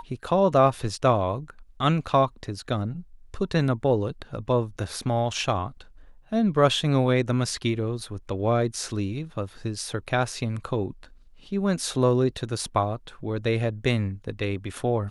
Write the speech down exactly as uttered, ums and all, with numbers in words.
He called off his dog, uncocked his gun, put in a bullet above the small shot, and brushing away the mosquitoes with the wide sleeve of his Circassian coat, he went slowly to the spot where they had been the day before.